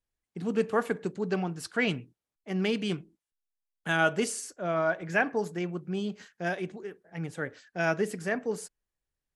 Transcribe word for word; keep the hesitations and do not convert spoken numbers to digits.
it would be perfect to put them on the screen. And maybe uh, this uh, examples, they would mean, uh, it, I mean, sorry, uh, these examples